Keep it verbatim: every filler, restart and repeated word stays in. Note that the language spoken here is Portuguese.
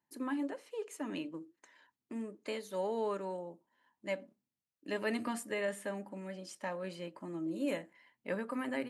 Uma renda fixa, amigo. Um tesouro, né, levando em consideração como a gente está hoje a economia, eu recomendaria